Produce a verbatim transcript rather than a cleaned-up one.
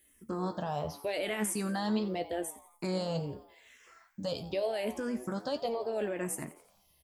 todo otra vez. Fue, era así una de mis metas, en- de yo de esto disfruto y tengo que volver a hacer.